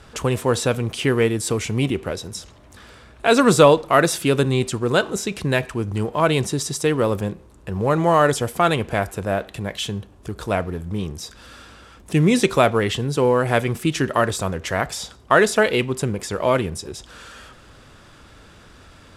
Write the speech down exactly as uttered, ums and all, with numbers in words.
twenty-four seven curated social media presence. As a result, artists feel the need to relentlessly connect with new audiences to stay relevant, and more and more artists are finding a path to that connection through collaborative means. Through music collaborations or having featured artists on their tracks, artists are able to mix their audiences.